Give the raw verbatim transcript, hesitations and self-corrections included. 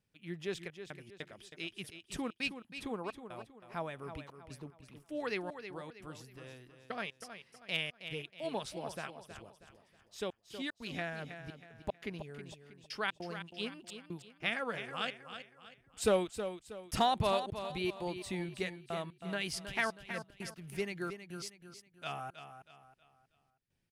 you're just going to have hiccups. It's two in a week, two in a row, however, because the week before they were on the road versus the Giants, and they almost lost that one as well. So here we have the Buccaneers traveling into Carolina. So, so, so Tampa will be able to get um nice Carolina-based vinegar, uh,